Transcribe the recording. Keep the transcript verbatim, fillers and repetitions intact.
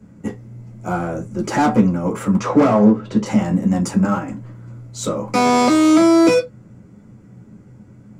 uh, the tapping note from twelve to ten and then to nine. So